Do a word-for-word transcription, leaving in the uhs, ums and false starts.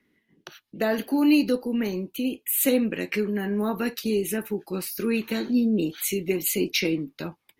Da alcuni documenti sembra che una nuova chiesa fu costruita agli inizi del Seicento.